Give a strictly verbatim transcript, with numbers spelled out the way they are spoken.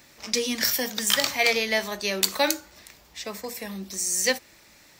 جايين خفاف بزاف على لي لافغ ديالكم. شوفوا فيهم بزاف